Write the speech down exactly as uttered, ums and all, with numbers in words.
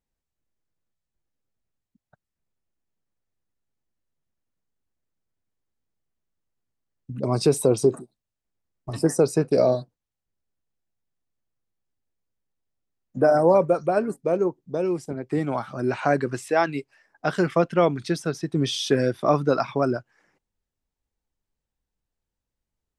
ده مانشستر سيتي. مانشستر سيتي اه. ده هو ب- بقاله بقاله بقاله سنتين وح- ولا حاجة، بس يعني آخر فترة مانشستر سيتي مش في أفضل أحوالها.